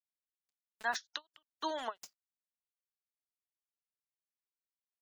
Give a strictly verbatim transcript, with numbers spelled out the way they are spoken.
На что тут думать?